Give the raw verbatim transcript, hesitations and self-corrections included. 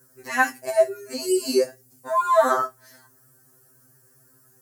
back at me. Uh.